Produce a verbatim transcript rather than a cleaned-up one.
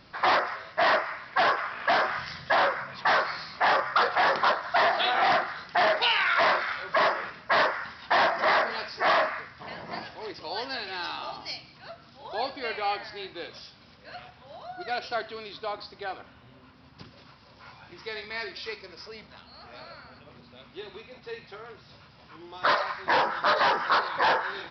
Oh, he's holding it now. Both of your dogs need this. We got to start doing these dogs together. He's getting mad. He's shaking the sleeve now. Yeah, we can take turns. My